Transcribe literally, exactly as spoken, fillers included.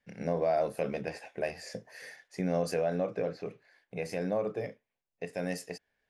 No va usualmente a estas playas, sino se va al norte o al sur. Y hacia el norte están es-